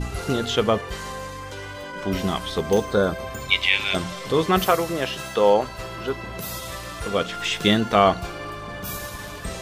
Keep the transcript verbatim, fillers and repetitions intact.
Nie trzeba późna w sobotę, w niedzielę. To oznacza również to, że w święta